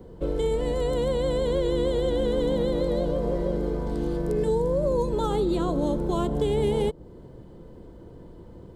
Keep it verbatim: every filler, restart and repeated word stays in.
Nu mai iau o poate